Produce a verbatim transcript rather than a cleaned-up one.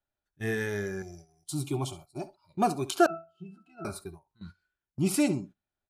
えー、続きをましょうですね。はい、まずこれ来た日付なんですけど、うん、にせん